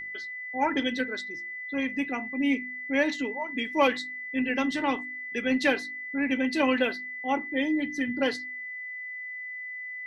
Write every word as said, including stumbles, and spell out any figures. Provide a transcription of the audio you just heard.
or debenture trustees. So if the company fails to or defaults in redemption of debentures to the debenture holders or paying its interest